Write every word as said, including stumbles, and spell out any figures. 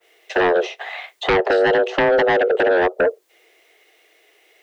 Şuna dur. Çan kızların çoğunda böyle bir durum yok mu?